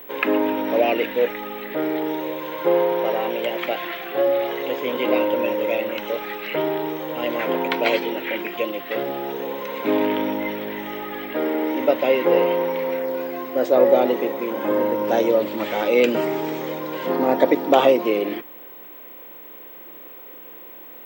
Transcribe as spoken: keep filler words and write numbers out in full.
kawali ko. Marami yata. Kasi hindi lang ito may lagay nito. May mga kapitbahay din akong bigyan nito. Iba tayo tayo. Nasa ugali Pilipino. Tayo ang kumakain. Mga kapitbahay din.